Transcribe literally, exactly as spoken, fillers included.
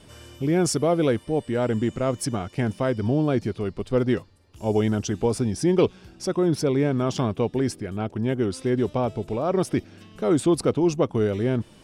Liane se bavila i pop i ar and be pravcima, a Can't Fight the Moonlight je to i potvrdio. Ovo je inače i posljednji singl sa kojim se Liane našla na top listi, a nakon njega je uslijedio pad popularnosti, kao i sudska tužba koju je Liane